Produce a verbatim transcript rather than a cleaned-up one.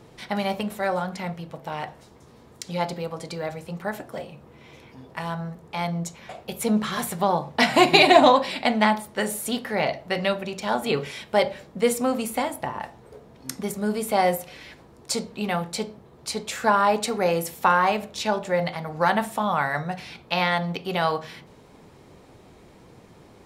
I mean, I think for a long time people thought you had to be able to do everything perfectly. Um, and it's impossible, you know, and that's the secret that nobody tells you. But this movie says that. This movie says to, you know, to, to try to raise five children and run a farm and, you know,